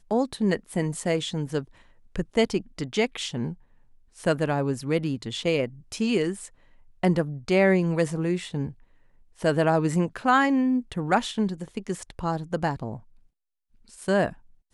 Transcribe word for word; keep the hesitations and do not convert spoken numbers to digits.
alternate sensations of pathetic dejection, so that I was ready to shed tears, and of daring resolution, so that I was inclined to rush into the thickest part of the battle. Sir,